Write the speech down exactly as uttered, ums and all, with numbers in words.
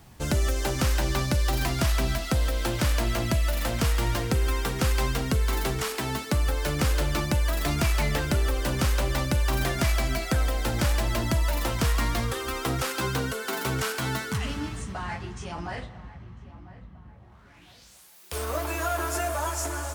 Remix by D J Amar.